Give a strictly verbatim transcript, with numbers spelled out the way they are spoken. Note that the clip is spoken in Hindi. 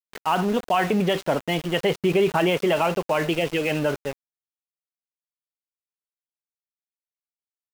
आदमी लोग क्वालिटी भी जज करते हैं कि जैसे स्टिकर ही खाली ऐसी लगाओ तो क्वालिटी कैसी होगी अंदर से।